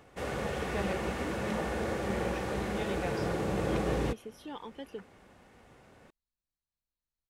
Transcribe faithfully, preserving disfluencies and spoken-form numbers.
Oui, c'est sûr. En fait, le